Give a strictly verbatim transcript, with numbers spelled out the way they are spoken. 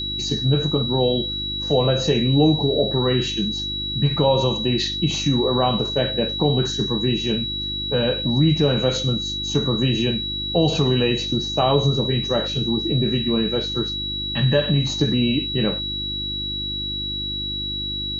significant role for, let's say, local operations because of this issue around the fact that conduct supervision, uh, retail investments supervision also relates to thousands of interactions with individual investors, and that needs to be, you know,